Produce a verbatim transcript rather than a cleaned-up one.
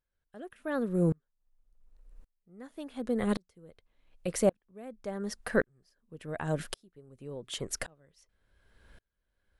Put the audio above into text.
I looked around the room. Nothing had been added to it, except red damask curtains, which were out of keeping with the old chintz covers.